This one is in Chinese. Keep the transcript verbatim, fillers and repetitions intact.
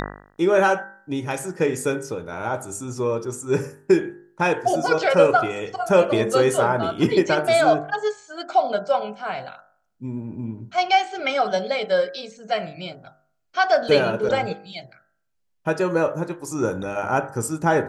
因为它你还是可以生存的、啊，它只是说就是它也不是说特别特别追杀你，已经没有，它是失控的状态啦。嗯嗯，它应该是没有人类的意识在里面的，它的灵不在里面啊，它就没有，它就不是人了啊。可是它也